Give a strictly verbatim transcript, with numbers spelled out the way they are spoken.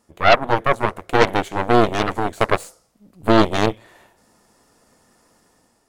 inkább. Ugye az volt a kérdés, hogy a végén, a fogjuk szakasz végén